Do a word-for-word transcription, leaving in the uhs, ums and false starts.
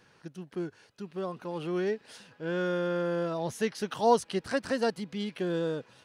Que tout peut, tout peut encore jouer. Euh, on sait que ce cross qui est très très atypique, euh,